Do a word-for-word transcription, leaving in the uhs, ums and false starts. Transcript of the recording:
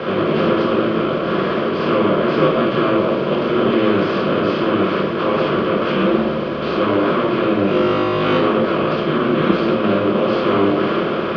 So I felt my job ultimately is a sort of cost reduction. So how can